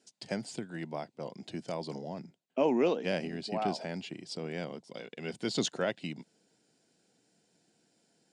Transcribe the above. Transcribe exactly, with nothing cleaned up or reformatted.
tenth degree black belt in two thousand one. Oh, really? Yeah, he received wow. his Hanshi. So, yeah, it looks like, and if this is correct, he